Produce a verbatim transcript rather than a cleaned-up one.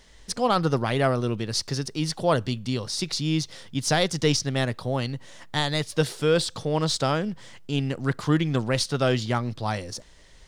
it's gone under the radar a little bit because it is quite a big deal. Six years, you'd say it's a decent amount of coin, and it's the first cornerstone in recruiting the rest of those young players.